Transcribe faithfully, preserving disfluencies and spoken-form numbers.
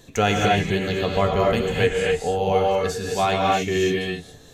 drive around doing like a barbell bench press, or this is why you should